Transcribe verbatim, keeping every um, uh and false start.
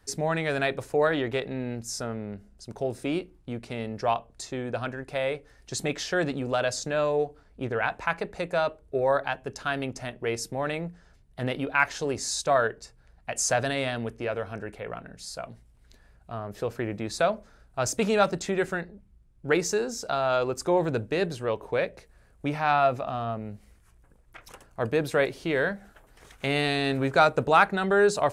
This morning or the night before you're getting some, some cold feet, you can drop to the one hundred K. Just make sure that you let us know either at packet pickup or at the timing tent race morning, and that you actually start at seven A M with the other one hundred K runners. So um, feel free to do so. Uh, speaking about the two different races, uh, let's go over the bibs real quick. We have um, our bibs right here, and we've got the black numbers are